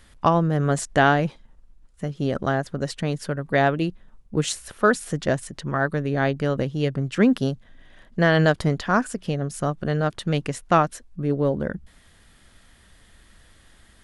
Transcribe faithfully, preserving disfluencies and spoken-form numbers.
"All men must die," said he at last, with a strange sort of gravity, which first suggested to Margaret the idea that he had been drinking, not enough to intoxicate himself, but enough to make his thoughts bewildered.